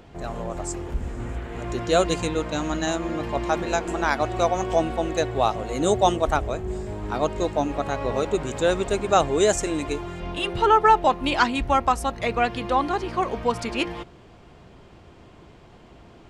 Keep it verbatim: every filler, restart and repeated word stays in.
তেওঁৰ লগত আছিল তেতিয়াও দেখিলোঁ তেওঁ মানে কথাবিলাক মানে আগতকৈ অকণমান কম কমকৈ কোৱা হ'ল এনেও কম কথা কয় আগতকৈ কম কথা কয় হয়তো ভিতৰে ভিতৰে কিবা হৈ আছিল নেকি ইম্ফলৰ পৰা পত্নী আহি পোৱাৰ পাছত এগৰাকী দণ্ডাধীশৰ উপস্থিতিত